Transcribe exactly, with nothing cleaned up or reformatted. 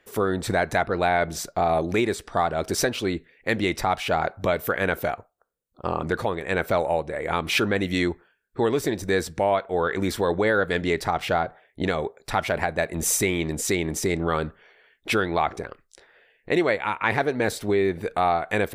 referring to that Dapper Labs uh, latest product, essentially N B A Top Shot, but for N F L. Um, they're calling it N F L All Day. I'm sure many of you who are listening to this bought or at least were aware of N B A Top Shot. You know, Top Shot had that insane, insane, insane run during lockdown. Anyway, I, I haven't messed with uh, N F